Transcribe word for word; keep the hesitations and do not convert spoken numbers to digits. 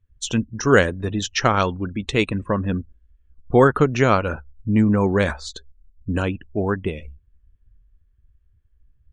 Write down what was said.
constant dread that his child would be taken from him, poor Kojata knew no rest, night or day.